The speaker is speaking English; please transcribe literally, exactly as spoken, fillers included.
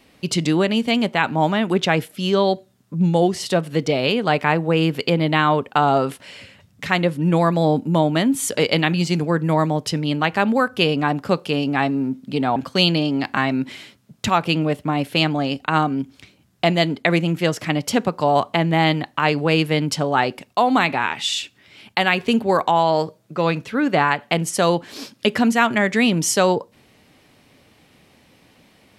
to do anything at that moment, which I feel most of the day. Like I wave in and out of kind of normal moments. And I'm using the word normal to mean like I'm working, I'm cooking, I'm, you know, I'm cleaning, I'm talking with my family. Um, and then everything feels kind of typical. And then I wave into like, oh my gosh. And I think we're all going through that. And so it comes out in our dreams. So